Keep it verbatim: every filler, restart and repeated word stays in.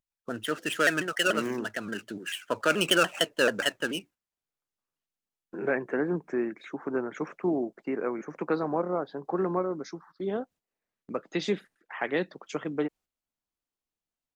كنت شفت شويه منه كده بس ما كملتوش. فكرني كده بحته بحته بيه. لا انت لازم تشوفه ده، انا شفته كتير قوي، شفته كذا مره عشان كل مره بشوفه فيها بكتشف حاجات وكنتش واخد بالي.